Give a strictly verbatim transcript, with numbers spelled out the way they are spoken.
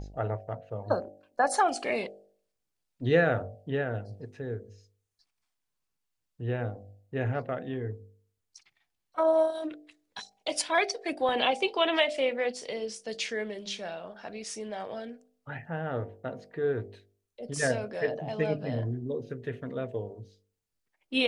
I love that film. Oh, that sounds great. Yeah, yeah, it is. Yeah, yeah. How about you? Um, it's hard to pick one. I think one of my favorites is The Truman Show. Have you seen that one? I have. That's good. It's Yeah, so good. gets you I love thinking it. on lots of different levels. Yeah.